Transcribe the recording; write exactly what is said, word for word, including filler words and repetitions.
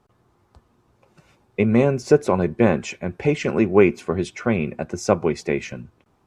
A man sits on a bench and patiently waits for his train at the subway station.